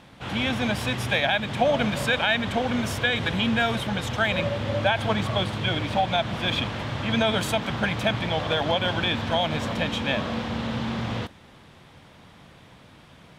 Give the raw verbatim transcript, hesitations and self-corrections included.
He is in a sit stay. I haven't told him to sit, I haven't told him to stay, but he knows from his training that's what he's supposed to do, and he's holding that position. Even though there's something pretty tempting over there, whatever it is, drawing his attention in.